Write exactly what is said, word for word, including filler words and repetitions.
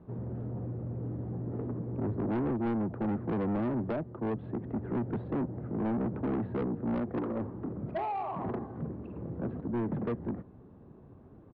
There's the winner, Lima twenty-four to nine, backcourt sixty-three percent for Lima twenty-seven for McEnroe. That's to be expected.